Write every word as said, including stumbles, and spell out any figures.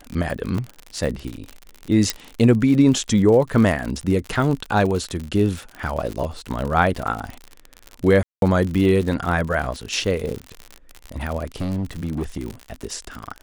"Madam," said he, "is, in obedience to your commands, the account I was to give how I lost my right eye, wherefore my beard and eyebrows are shaved, and how I came to be with you at this time."